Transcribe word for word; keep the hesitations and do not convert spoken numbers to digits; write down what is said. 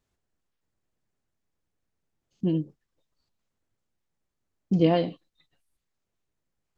Mm, ya, ya.